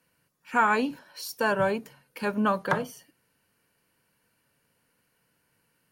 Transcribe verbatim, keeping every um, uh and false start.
Rhai steroid cefnogaeth